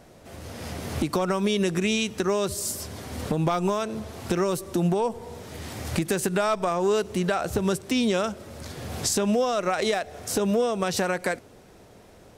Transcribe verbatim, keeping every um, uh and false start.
Ekonomi negeri terus membangun, terus tumbuh. Kita sedar bahawa tidak semestinya semua rakyat, semua masyarakat